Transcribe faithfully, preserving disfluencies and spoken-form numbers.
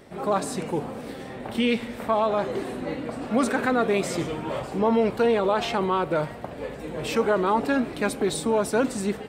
Clássico que fala música canadense, uma montanha lá chamada Sugar Mountain, que as pessoas antes de